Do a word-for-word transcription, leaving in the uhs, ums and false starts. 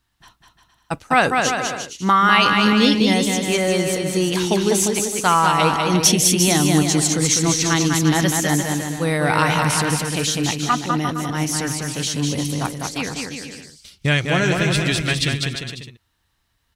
approach. approach. My, My uniqueness is, is the holistic side in T C M, which is traditional Chinese medicine, where I have a certification that complements my certification with Doctor Sears. Yeah, one of the things you just mentioned